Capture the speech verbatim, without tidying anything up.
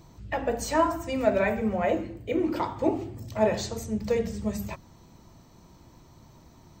E pa ćao svima, dragi moji, imam kapu, a rešila sam da to ide iz moje stavljanje.